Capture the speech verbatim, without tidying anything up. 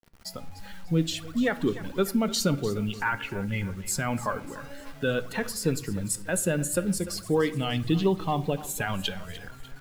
which you have to admit, that's much simpler than the actual name of its sound hardware, the Texas Instruments S N seven six four eight nine Digital Complex Sound Generator.